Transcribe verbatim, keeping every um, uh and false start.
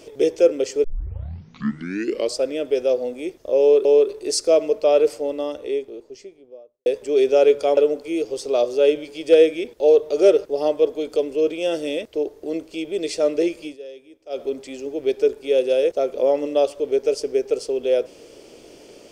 बेहतर मशवरे आसानियाँ पैदा होंगी और और इसका मुतारिफ होना एक खुशी की बात है। जो इदारे कामों की हौसला अफजाई भी की जाएगी और अगर वहाँ पर कोई कमजोरियाँ हैं तो उनकी भी निशानदेही की जाएगी ताकि उन चीज़ों को बेहतर किया जाए, ताकि अवाम उन्नास को बेहतर से बेहतर सहूलियत